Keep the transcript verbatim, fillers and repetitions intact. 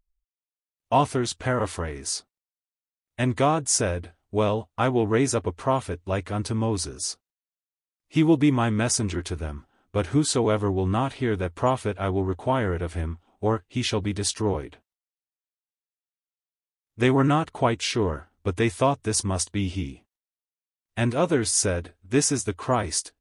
Author's paraphrase. And God said, Well, I will raise up a prophet like unto Moses. He will be my messenger to them, but whosoever will not hear that prophet I will require it of him, or he shall be destroyed. They were not quite sure, but they thought this must be he. And others said, This is the Christ.